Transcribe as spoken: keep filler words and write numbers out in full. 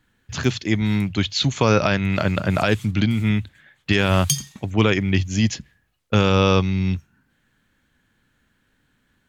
trifft eben durch Zufall einen, einen, einen alten Blinden, der, obwohl er eben nicht sieht, ähm,